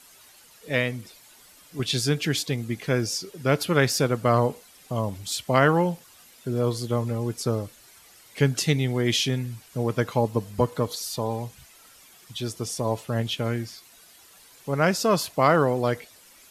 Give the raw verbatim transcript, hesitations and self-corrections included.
And which is interesting because that's what I said about um, Spiral. For those that don't know, it's a continuation of what they call the Book of Saw, which is the Saw franchise. When I saw Spiral, like,